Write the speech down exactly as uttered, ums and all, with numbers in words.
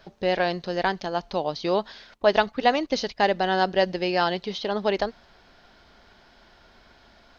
per intolleranti al lattosio, puoi tranquillamente cercare banana bread vegane, ti usciranno fuori tanti.